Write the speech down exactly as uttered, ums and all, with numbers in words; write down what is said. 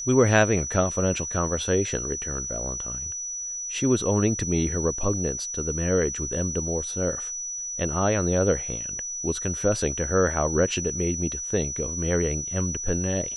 "We were having a confidential conversation," returned Valentine. "She was owning to me her repugnance to the marriage with M. de Morcerf, and I, on the other hand, was confessing to her how wretched it made me to think of marrying M. de Penay.